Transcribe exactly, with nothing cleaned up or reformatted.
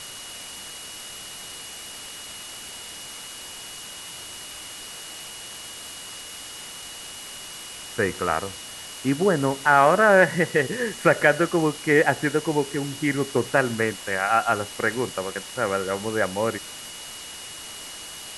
Sí, claro. Y bueno, ahora sacando como que, haciendo como que un giro totalmente a, a las preguntas, porque tú sabes, hablamos de amor.